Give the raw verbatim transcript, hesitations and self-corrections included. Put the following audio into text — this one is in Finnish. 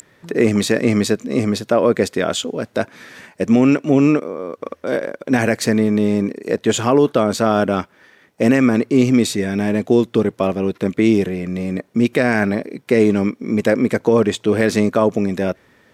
ihmiset, ihmiset, ihmiset oikeasti asuu. Että, että mun, mun nähdäkseni, niin, että jos halutaan saada enemmän ihmisiä näiden kulttuuripalveluiden piiriin, niin mikään keino, mitä, mikä kohdistuu Helsingin kaupungin teatteriin,